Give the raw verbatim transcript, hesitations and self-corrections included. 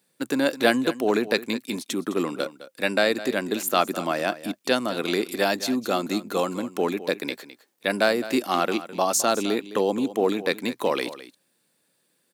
ത്തിന് രണ്ട് പോളിടെക്നിക് ഇൻസ്റ്റിറ്റ്യൂട്ടുകളുണ്ട്. രണ്ടായിരത്തി രണ്ടിൽ സ്ഥാപിതമായ ഇറ്റാനഗറിലെ രാജീവ് ഗാന്ധി ഗവൺമെന്റ് പോളിടെക്നിക്, രണ്ടായിരത്തി ആറിൽ ബാസാറിലെ ടോമി പോളിടെക്നിക് കോളേജ്.